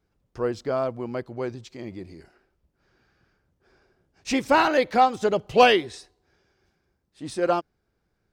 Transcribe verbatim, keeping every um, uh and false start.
Praise God, we'll make a way that you can't get here. She finally comes to the place. She said, I'm